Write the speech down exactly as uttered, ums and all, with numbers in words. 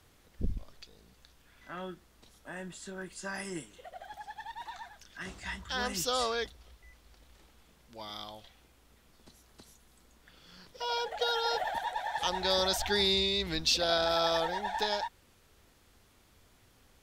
Fucking. Oh, I'm so excited. I can't wait. I'm so excited. Wow. I'm gonna, I'm gonna scream and shout and that.